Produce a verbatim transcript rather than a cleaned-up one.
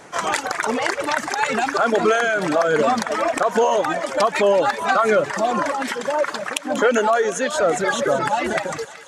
Kein Problem, Leute. Kopf hoch, Kopf hoch. Danke. Schöne neue Sichter, Sichter.